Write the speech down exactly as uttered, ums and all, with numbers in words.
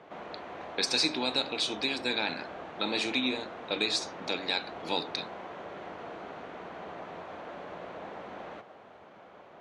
Està situada al sud-est de Ghana, la majoria a l'est del llac Volta.